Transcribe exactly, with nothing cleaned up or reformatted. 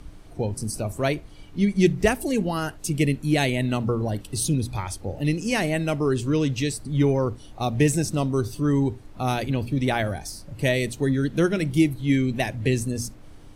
quotes and stuff, right? You you definitely want to get an E I N number like as soon as possible. And an E I N number is really just your uh, business number through uh, you know through the I R S. Okay, it's where you're they're going to give you that business